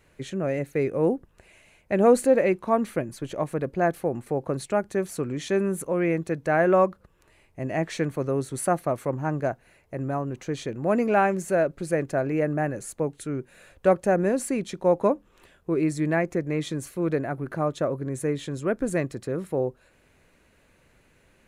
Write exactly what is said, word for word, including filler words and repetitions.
or F A O, and hosted a conference which offered a platform for constructive, solutions-oriented dialogue and action for those who suffer from hunger and malnutrition. Morning Live's uh, presenter Leanne Mannis spoke to Doctor Mercy Chikoko, who is United Nations Food and Agriculture Organization's representative for